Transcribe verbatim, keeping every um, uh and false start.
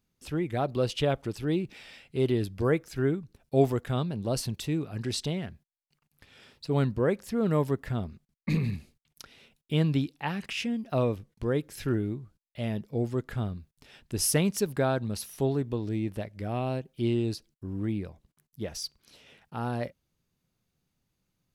Three, God bless chapter three. It is breakthrough, overcome, and lesson two, understand. So in breakthrough and overcome, in the action of breakthrough and overcome, the saints of God must fully believe that God is real. Yes, I